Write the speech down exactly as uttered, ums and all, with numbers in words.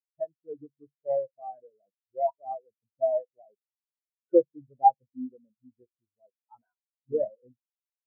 potentially get disqualified or like walk out with the belt, like Christian's about to beat him and he just is like, I'm out. Yeah, it's,